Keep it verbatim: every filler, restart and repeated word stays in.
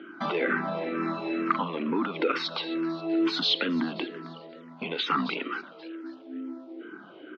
There, on a mote of dust, suspended in a sunbeam.